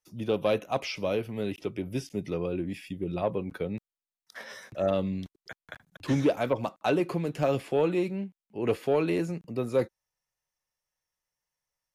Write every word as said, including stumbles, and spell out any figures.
wieder weit abschweifen, weil ich glaube, ihr wisst mittlerweile, wie viel wir labern können, ähm, tun wir einfach mal alle Kommentare vorlegen oder vorlesen und dann sagt